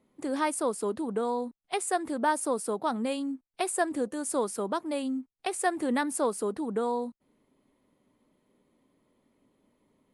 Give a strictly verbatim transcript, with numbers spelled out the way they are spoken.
Thứ hai xổ số Thủ Đô, Epsom thứ ba xổ số Quảng Ninh, Epsom thứ tư xổ số Bắc Ninh, Epsom thứ năm xổ số Thủ Đô.